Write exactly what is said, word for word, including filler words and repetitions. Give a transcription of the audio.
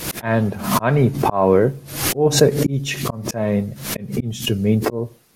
and Honey Power also each contain an instrumental